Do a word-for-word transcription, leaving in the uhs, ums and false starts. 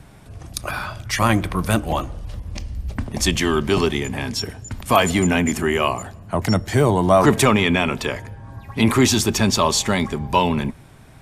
Trying to prevent one. It's a durability enhancer. five U ninety-three R. How can a pill allow... Kryptonian nanotech. Increases the tensile strength of bone and...